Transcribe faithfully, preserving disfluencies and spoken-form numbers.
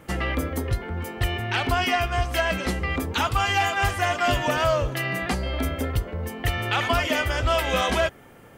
Amoya mesago, amoya mesago, wow. Amoya meno, wow.